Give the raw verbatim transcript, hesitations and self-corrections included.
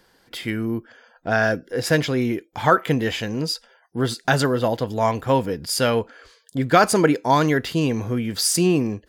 to uh, essentially heart conditions res- as a result of long COVID. So you've got somebody on your team who you've seen